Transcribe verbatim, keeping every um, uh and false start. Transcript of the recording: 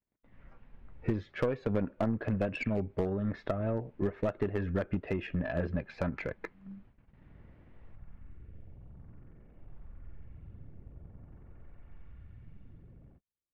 His choice of an unconventional bowling style reflected his reputation as an eccentric.